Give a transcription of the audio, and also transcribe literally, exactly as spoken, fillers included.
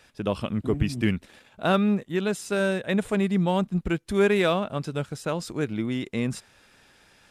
so daar gaan inkopies mm. doen. Um, julle is uh, einde van hierdie maand in Pretoria, ons het nou gesels oor Louis en